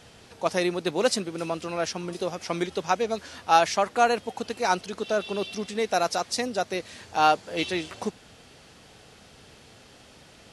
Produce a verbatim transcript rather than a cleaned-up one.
কথা এরই মধ্যে বলেছেন বিভিন্ন মন্ত্রণালয় সম্মিলিত সম্মিলিতভাবে এবং সরকারের পক্ষ থেকে আন্তরিকতার কোনো ত্রুটি নেই। তারা চাচ্ছেন যাতে এটা খুব